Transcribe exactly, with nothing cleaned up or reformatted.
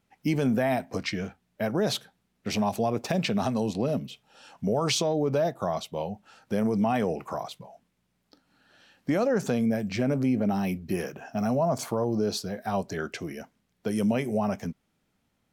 even that puts you at risk. There's an awful lot of tension on those limbs, more so with that crossbow than with my old crossbow. The other thing that Genevieve and I did, and I want to throw this out there to you, that you might want to consider.